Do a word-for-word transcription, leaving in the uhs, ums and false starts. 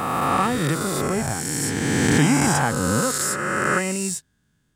I never spray paint. So you need to... Grannies.